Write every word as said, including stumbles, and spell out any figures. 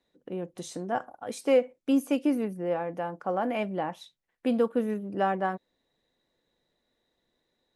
yurt dışında. İşte bin sekiz yüzlerden kalan evler, bin dokuz yüzlerden